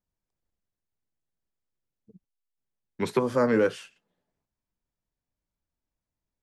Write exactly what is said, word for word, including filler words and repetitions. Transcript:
مصطفى فهمي باشا.